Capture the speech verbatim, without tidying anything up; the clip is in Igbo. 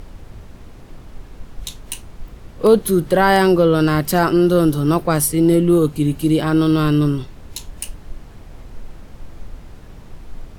Otu triangulu na-acha ndụ ndụ nọkwasị n'elu okirikiri anụnụ anụnụ.